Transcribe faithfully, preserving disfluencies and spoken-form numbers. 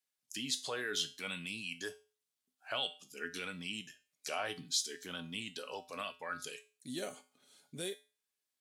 these players are going to need help. They're going to need guidance. They're going to need to open up, aren't they? Yeah. They